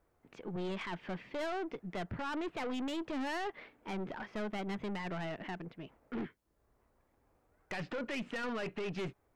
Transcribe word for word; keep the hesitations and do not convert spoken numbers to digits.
we have fulfilled the promise that we made to her, and so that nothing bad will ha- happen to me. Guys, don't they sound like they just